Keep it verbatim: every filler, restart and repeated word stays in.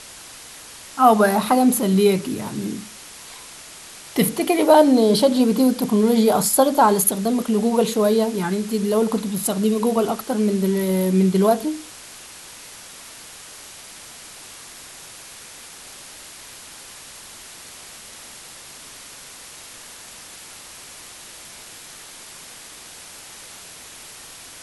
او بقى حاجة مسلياكي يعني. تفتكري بقى ان شات جي بي تي والتكنولوجيا اثرت على استخدامك لجوجل شوية؟ يعني انت الاول كنت بتستخدمي جوجل اكتر من دل... من دلوقتي؟